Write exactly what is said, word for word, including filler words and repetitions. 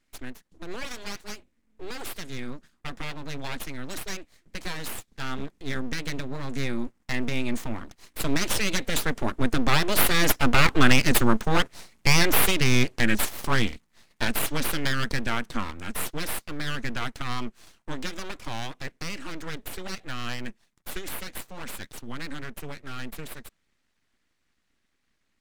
But more than likely, most of you are probably watching or listening because um, you're big into worldview and being informed. So make sure you get this report. What the Bible says about money, it's a report and C D, and it's free at Swiss America dot com. That's Swiss America dot com, or give them a call at eight hundred, two eight nine, two six four six, one eight hundred, two eight nine, two six four six.